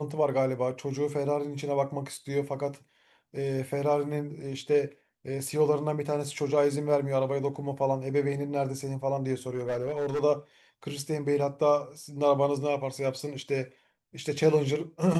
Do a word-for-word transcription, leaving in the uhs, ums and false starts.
sıkıntı var galiba. Çocuğu Ferrari'nin içine bakmak istiyor fakat e, Ferrari'nin e, işte e, C E O'larından bir tanesi çocuğa izin vermiyor. Arabaya dokunma falan. Ebeveynin nerede senin falan diye soruyor galiba. Orada da Christian Bale hatta sizin arabanız ne yaparsa yapsın işte işte Challenger